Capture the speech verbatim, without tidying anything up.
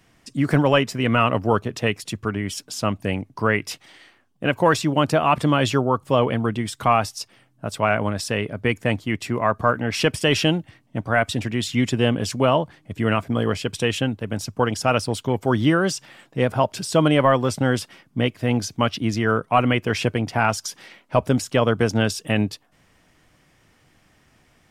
you can relate to the amount of work it takes to produce something great. And of course, you want to optimize your workflow and reduce costs. That's why I want to say a big thank you to our partner, ShipStation, and perhaps introduce you to them as well. If you are not familiar with ShipStation, they've been supporting Side Hustle School for years. They have helped so many of our listeners make things much easier, automate their shipping tasks, help them scale their business, and